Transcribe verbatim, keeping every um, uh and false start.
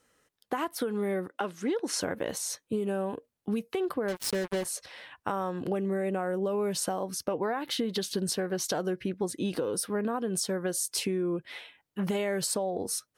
that's when we're of real service. You know, we think we're of service um, when we're in our lower selves, but we're actually just in service to other people's egos. We're not in service to their souls.